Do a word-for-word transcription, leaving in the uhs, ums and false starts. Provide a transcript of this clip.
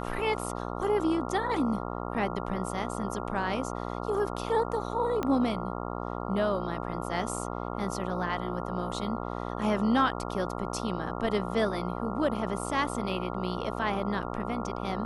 "Prince, what have you done?" cried the princess in surprise. "You have killed the holy woman." "No, my princess," answered Aladdin with emotion. "I have not killed Fatima, but a villain who would have assassinated me if I had not prevented him.